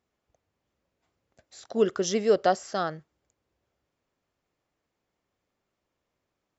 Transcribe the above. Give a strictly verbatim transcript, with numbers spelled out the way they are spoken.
сколько живет асан